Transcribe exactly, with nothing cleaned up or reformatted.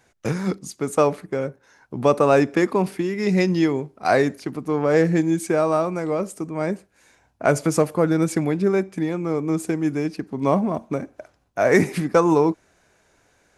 Os pessoal fica, bota lá ipconfig e renew. Aí, tipo, tu vai reiniciar lá o negócio e tudo mais. Aí os pessoal fica olhando assim, um monte de letrinha no, no C M D, tipo, normal, né? Aí fica louco.